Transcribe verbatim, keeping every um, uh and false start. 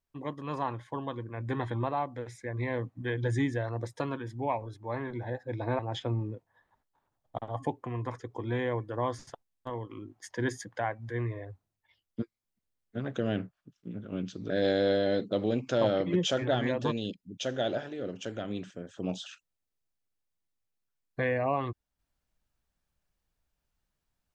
بغض النظر عن الفورمه اللي بنقدمها في الملعب، بس يعني هي ب- لذيذه. انا بستنى الاسبوع او الاسبوعين اللي هي... اللي هنلعب عشان افك من ضغط الكليه والدراسه والستريس بتاع الدنيا يعني. انا كمان انا كمان صدق. آه طب وانت طب ايه بتشجع مين الرياضات؟ تاني؟ بتشجع الاهلي ولا بتشجع مين في في مصر؟ اه